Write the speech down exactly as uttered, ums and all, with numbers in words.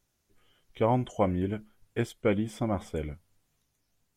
quarante-trois mille Espaly-Saint-Marcel